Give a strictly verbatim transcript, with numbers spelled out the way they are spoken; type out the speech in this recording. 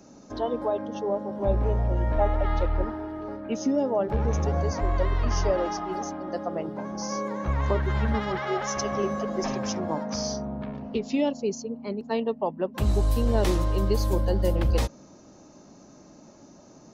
are required to show us photo I D and credit card at check-in. If you have already visited this hotel, please share your experience in the comment box. For booking a hotel, check link in description box. If you are facing any kind of problem in booking a room in this hotel, then you can